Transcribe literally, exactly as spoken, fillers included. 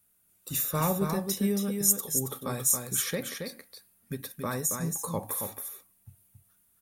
Die Farbe der Tiere ist rot-weiß gescheckt mit weißem Kopf.